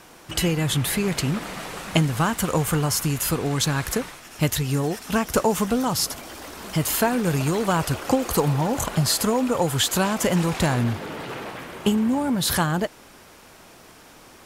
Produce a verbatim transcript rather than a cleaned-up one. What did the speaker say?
tweeduizend veertien en de wateroverlast die het veroorzaakte. Het riool raakte overbelast. Het vuile rioolwater kolkte omhoog en stroomde over straten en door tuinen. Enorme schade